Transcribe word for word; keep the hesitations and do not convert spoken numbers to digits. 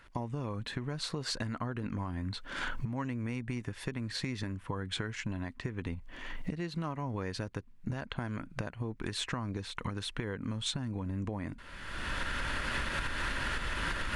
Although, to restless and ardent minds, morning may be the fitting season for exertion and activity, it is not always at the, that time that hope is strongest or the spirit most sanguine and buoyant.